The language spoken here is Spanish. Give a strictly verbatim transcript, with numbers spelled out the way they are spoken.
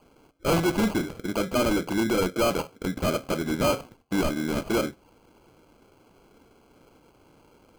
Es difícil resaltar el equilibrio de clave entre la estabilidad y la alineación.